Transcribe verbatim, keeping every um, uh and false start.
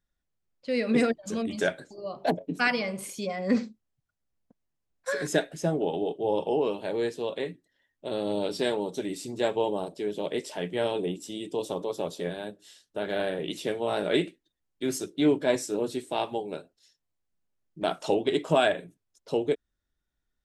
就有没有人莫名其妙花点钱？像像我我我偶尔还会说，哎，呃，现在我这里新加坡嘛，就是说，哎，彩票累积多少多少钱，大概一千万，哎，又是又该时候去发梦了，那投个一块，投个